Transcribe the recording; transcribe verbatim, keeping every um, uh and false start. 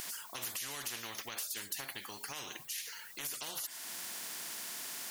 of Georgia Northwestern Technical College is also